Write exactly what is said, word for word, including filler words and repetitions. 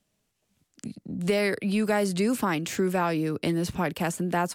there, you guys do find true value in this podcast, and that's